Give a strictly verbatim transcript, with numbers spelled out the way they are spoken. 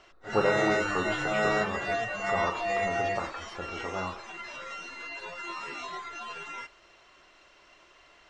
Whenever we approach the children, God turns us back and centers around.